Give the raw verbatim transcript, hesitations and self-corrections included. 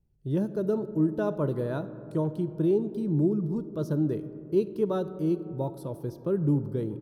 यह कदम उल्टा पड़ गया क्योंकि प्रेम की मूलभूत पसंदें एक के बाद एक बॉक्स ऑफिस पर डूब गईं।